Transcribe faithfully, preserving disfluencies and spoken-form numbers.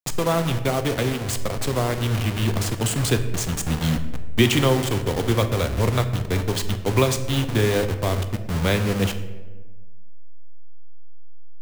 Pěstováním trávy a jejím zpracováním živí asi osm set tisíc lidí. Většinou jsou to obyvatelé hornatých venkovských oblastí, kde je o pár stupňů méně než